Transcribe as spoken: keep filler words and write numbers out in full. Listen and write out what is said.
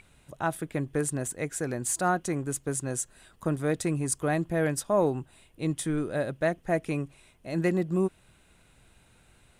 African business excellence, starting this business, converting his grandparents' home into a backpacking, and then it moved